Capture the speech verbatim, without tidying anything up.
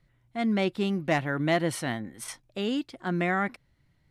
and making better medicines. Eight American